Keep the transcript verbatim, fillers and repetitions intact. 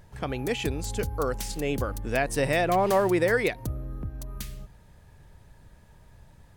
coming missions to Earth's neighbor. That's ahead on Are We There Yet?